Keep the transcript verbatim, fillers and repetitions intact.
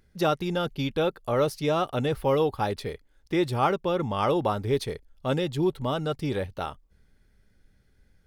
જાતિના કીટક અળસિયા અને ફળો ખાય છે તે ઝાડ પર માળો બાંધે છે અને જૂથમાં નથી રહેતા.